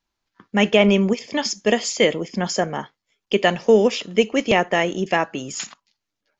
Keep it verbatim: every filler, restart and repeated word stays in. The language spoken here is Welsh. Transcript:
Mae gennym wythnos brysur wythnos yma, gyda'n holl ddigwyddiadau i fabis.